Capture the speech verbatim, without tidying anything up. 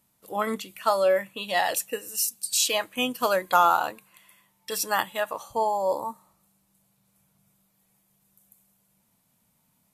orangey color he has, because this champagne colored dog does not have a hole.